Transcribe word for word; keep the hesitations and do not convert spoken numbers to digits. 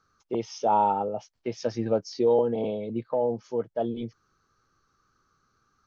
stessa, la stessa situazione di comfort all'infinito.